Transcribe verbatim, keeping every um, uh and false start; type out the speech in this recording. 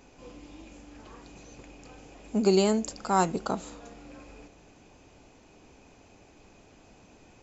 глент кабиков